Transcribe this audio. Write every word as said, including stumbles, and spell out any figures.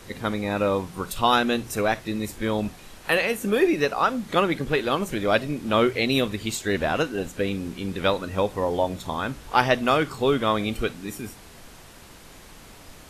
are coming out of retirement to act in this film. And it's a movie that, I'm going to be completely honest with you, I didn't know any of the history about it, that it's been in development hell for a long time. I had no clue going into it that this is